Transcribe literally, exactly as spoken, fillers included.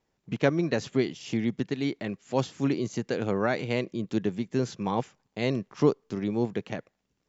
Becoming desperate, she repeatedly and forcefully inserted her right hand into the victim's mouth and throat to remove the cap.